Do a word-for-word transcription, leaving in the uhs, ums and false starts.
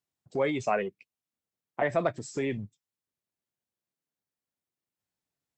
كويس عليك، حاجه تساعدك في الصيد.